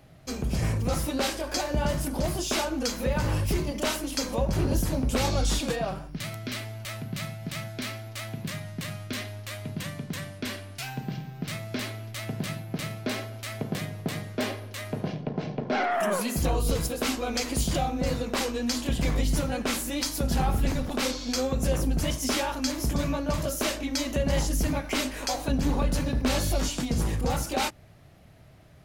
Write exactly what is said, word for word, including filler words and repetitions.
Was vielleicht auch keine allzu große Schande wäre. Viele das nicht mit Vocalisten und Drummern schwer. Du siehst aus, als wärst du bei Mc's Stammehrenkunde. Nicht durch Gewicht, sondern Gesichts- und Haarpflegeprodukten. Und selbst mit sechzig Jahren nimmst du immer noch das Happy Meal. Dein Ash ist immer clean, auch wenn du heute mit Messern spielst. Du hast geachtet.